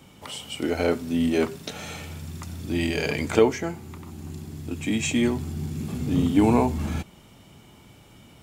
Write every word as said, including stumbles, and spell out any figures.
So you have the uh, the uh, enclosure, the G-Shield, the Uno,